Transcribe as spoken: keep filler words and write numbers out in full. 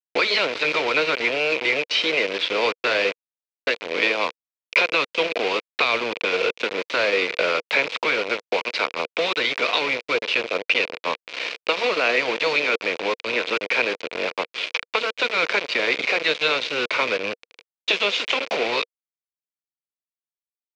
我印象很深刻，我那时候零零七年的时候在在纽约啊，看到中国大陆的这个在呃 Times Square 那个广场啊播的一个奥运会的宣传片啊。然后后来我就问一个美国朋友说：“你看的怎么样啊？”他说：“这个看起来一看就知道是他们，就说是中国